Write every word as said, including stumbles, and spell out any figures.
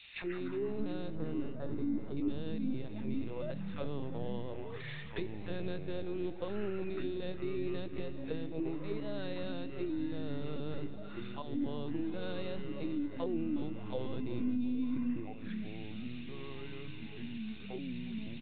حينا الحمار يحمل أسفارا بئس مثل القوم الذين كذبوا بآيات الله الله لا يهدي القوم الظالمين.